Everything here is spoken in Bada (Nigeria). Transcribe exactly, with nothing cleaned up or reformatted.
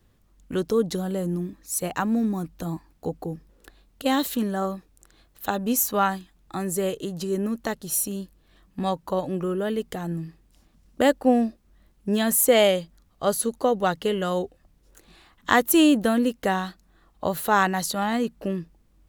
Loto John-le-nou c'est à moment temps coco. Qu'un fin là, Fabi soit anze ijirenu takisi moko nglolo likanu. Bekun nyanse osuko bwake lo. Ati don lika ofa national ikun.